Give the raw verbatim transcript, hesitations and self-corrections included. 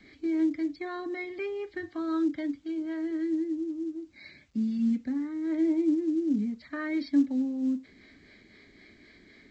天更加美丽，芬芳甘甜。一半野菜香不